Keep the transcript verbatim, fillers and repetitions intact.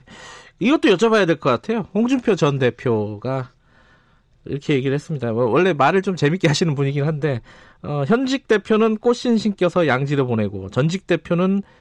이것도 여쭤봐야 될 것 같아요. 홍준표 전 대표가 이렇게 얘기를 했습니다. 원래 말을 좀 재밌게 하시는 분이긴 한데 어, 현직 대표는 꽃신 신겨서 양지로 보내고 전직 대표는